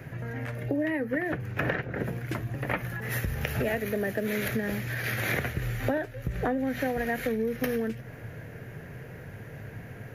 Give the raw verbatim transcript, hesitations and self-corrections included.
What I rip? Yeah, I did the makeup names now. But I'm gonna show what I got for Rouge twenty-one.